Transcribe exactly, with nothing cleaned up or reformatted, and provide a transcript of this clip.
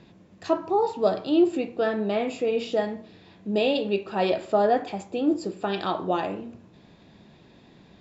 couples with infrequent menstruation may require further testing to find out why